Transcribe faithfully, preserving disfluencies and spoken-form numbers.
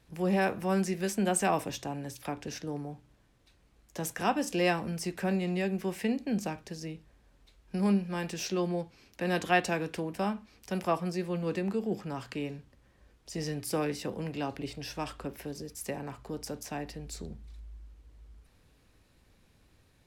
Woher wollen Sie wissen, dass er auferstanden ist? Fragte Shlomo. Das Grab ist leer und Sie können ihn nirgendwo finden, sagte sie. Nun, meinte Shlomo, wenn er drei Tage tot war, dann brauchen Sie wohl nur dem Geruch nachgehen. Sie sind solche unglaublichen Schwachköpfe, setzte er nach kurzer Zeit hinzu.